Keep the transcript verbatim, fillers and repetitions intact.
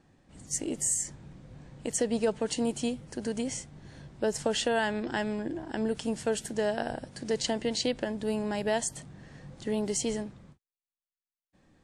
It's it's, it's a big opportunity to do this, but for sure I'm I'm I'm looking first to the to the championship and doing my best during the season.